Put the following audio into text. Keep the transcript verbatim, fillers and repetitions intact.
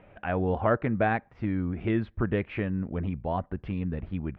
I will hearken back to his prediction when he bought the team that he would